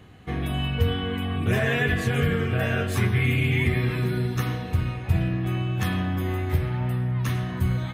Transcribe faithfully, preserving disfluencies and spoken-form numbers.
That it turned out to be you.